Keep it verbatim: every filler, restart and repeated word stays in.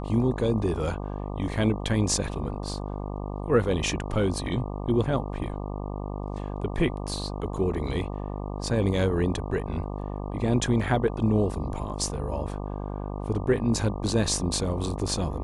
you will go thither, you can obtain settlements, or if any should oppose you, we will help you. The Picts, accordingly, sailing over into Britain, began to inhabit the northern parts thereof, for the Britons had possessed themselves of the southern.